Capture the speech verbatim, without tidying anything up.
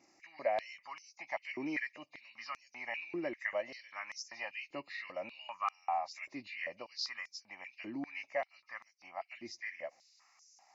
cultura e politica per unire tutti, non bisogna dire nulla, il cavaliere, l'anestesia dei talk show, la nuova strategia è dove il silenzio diventa l'unica alternativa all'isteria.